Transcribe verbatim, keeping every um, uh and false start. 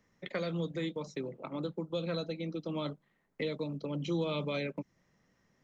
খেলার মধ্যেই পসিবল। আমাদের ফুটবল খেলাতে কিন্তু তোমার এরকম তোমার জুয়া বা এরকম